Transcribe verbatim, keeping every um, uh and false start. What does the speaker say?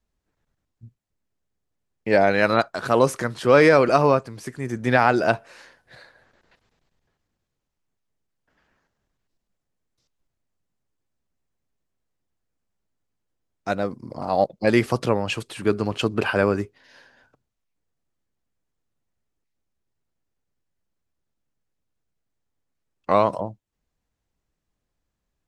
يعني انا خلاص كان شوية والقهوة هتمسكني تديني علقة. انا بقالي فترة ما شفتش بجد ماتشات بالحلاوة دي. اه اه.